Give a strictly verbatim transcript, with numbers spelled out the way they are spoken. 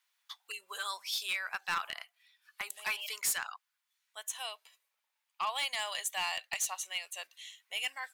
we will hear about it. I, I, mean, I think so. Let's hope. All I know is that I saw something that said Meghan Markle